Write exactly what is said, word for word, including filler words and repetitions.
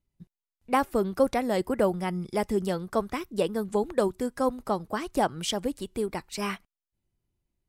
Đa phần câu trả lời của đầu ngành là thừa nhận công tác giải ngân vốn đầu tư công còn quá chậm so với chỉ tiêu đặt ra.